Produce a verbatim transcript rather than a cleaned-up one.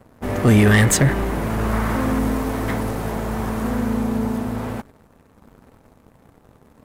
Will you answer?